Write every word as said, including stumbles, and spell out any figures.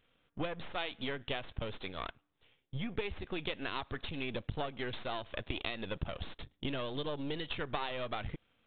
website you're guest posting on. You basically get an opportunity to plug yourself at the end of the post. You know, a little miniature bio about who